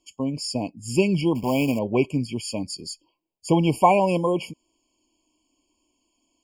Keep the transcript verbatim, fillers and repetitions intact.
spring scent zings your brain and awakens your senses. So when you finally emerge from